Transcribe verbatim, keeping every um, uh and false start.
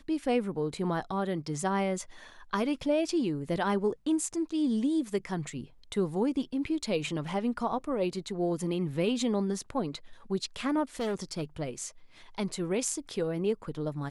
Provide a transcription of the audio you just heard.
be favourable to my ardent desires, I declare to you that I will instantly leave the country to avoid the imputation of having cooperated towards an invasion on this point which cannot fail to take place, and to rest secure in the acquittal of my